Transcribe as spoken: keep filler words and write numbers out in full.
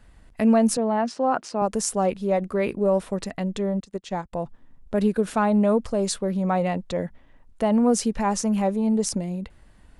And when Sir Launcelot saw this light, he had great will for to enter into the chapel, but he could find no place where he might enter. Then was he passing heavy and dismayed.